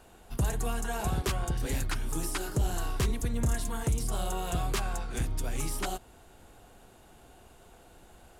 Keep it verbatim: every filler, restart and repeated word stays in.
Пар квадрат, твоя кровь высохла. Ты не понимаешь мои слова, это твои слова.